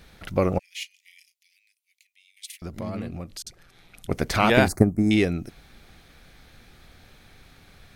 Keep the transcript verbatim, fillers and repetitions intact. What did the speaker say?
talked about it. What can be used for the bun mm-hmm. and what's, what the toppings yeah. can be, and